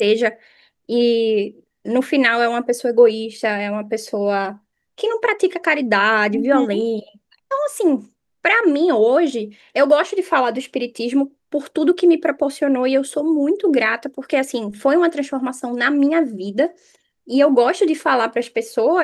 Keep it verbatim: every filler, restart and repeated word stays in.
seja, e no final é uma pessoa egoísta, é uma pessoa que não pratica caridade, uhum. violência. Então, assim, para mim hoje, eu gosto de falar do espiritismo por tudo que me proporcionou e eu sou muito grata, porque, assim, foi uma transformação na minha vida e eu gosto de falar para as pessoas